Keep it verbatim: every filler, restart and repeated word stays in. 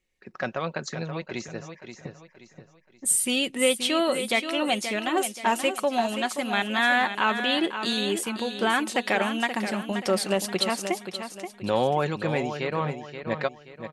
que cantaban canciones muy tristes. Sí, de hecho, ya que lo mencionas, hace como una semana Avril y Simple Plan sacaron una canción juntos. ¿La escuchaste? No, es lo que me dijeron. Me acabo,